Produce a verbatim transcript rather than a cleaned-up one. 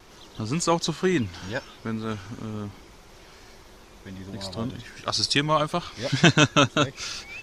Da sind sie auch zufrieden. Ja. Wenn sie äh, Wenn die so nichts drin. Ich assistiere mal einfach. Ja.